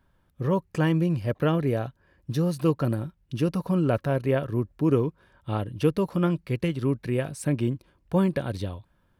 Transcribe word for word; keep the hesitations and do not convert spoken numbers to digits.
Rock climbing ᱦᱮᱯᱨᱟᱣ ᱨᱮᱭᱟᱜ ᱡᱚᱥ ᱫᱚ ᱠᱟᱱᱟ ᱡᱚᱛᱚᱠᱷᱚᱱ ᱞᱟᱛᱟᱨ ᱨᱮᱭᱟᱜ ᱨᱩᱴ ᱯᱩᱨᱟᱹᱣ ᱟᱨ ᱡᱚᱛᱚ ᱠᱷᱚᱱᱟᱜ ᱠᱮᱴᱮᱡ ᱨᱩᱴ ᱨᱮᱭᱟᱜ ᱥᱟᱹᱜᱤᱧ ᱯᱚᱭᱮᱱᱴ ᱟᱨᱡᱟᱣ ᱾